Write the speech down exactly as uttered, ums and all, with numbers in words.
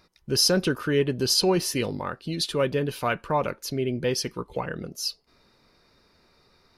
The center created the Soy Seal mark used to identify products meeting basic requirements.